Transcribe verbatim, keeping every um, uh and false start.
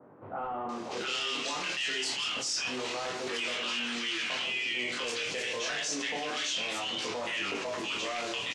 Um, one, you'll know that we've got a new declaration form, and I can provide you a copy to those.